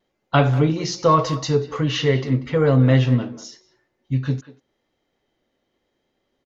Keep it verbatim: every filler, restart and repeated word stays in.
I've really started to appreciate imperial measurements. You could